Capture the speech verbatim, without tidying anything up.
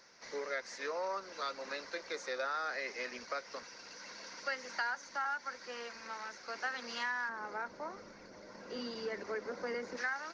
¿Tu reacción al momento en que se da eh, el impacto? Pues estaba asustada porque mi mascota venía abajo y el golpe fue de su lado.